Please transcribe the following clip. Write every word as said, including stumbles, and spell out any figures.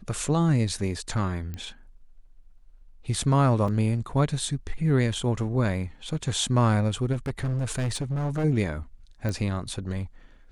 the flies these times." He smiled on me in quite a superior sort of way, such a smile as would have become the face of Malvolio, as he answered me,